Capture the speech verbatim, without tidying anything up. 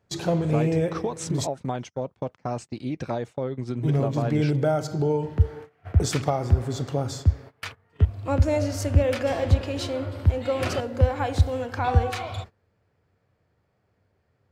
Seit kurzem auf meinsportpodcast punkt de. Drei Folgen sind you mittlerweile. Know, just being in basketball, it's a positive, it's a plus. My plans is to get a good education and go into a good high school and college.